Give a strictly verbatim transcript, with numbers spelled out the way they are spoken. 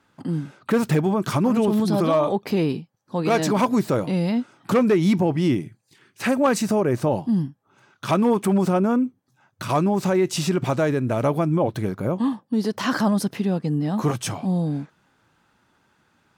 음. 그래서 대부분 간호조무사가 오케이. 거기는 지금 하고 있어요. 예. 그런데 이 법이 생활시설에서 음. 간호조무사는 간호사의 지시를 받아야 된다라고 하면 어떻게 될까요? 헉, 이제 다 간호사 필요하겠네요. 그렇죠. 어.